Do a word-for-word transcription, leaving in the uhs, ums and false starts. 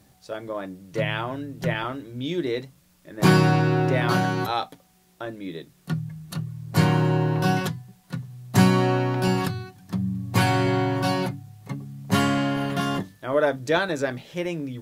So I'm going down, down, muted, and then down, up, unmuted. Now what I've done is I'm hitting the